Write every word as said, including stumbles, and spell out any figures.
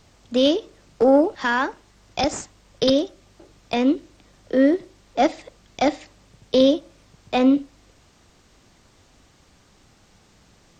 D O H S E N Ö F F E N